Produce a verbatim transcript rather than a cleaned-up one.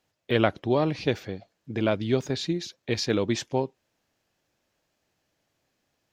El actual jefe de la Diócesis es el Obispo